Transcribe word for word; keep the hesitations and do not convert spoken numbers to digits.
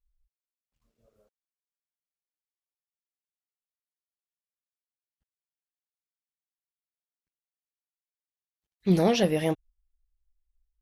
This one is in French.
Non, j'avais rien.